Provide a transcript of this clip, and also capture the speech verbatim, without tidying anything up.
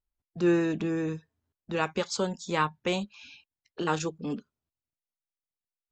de, de, de la personne qui a peint la Joconde.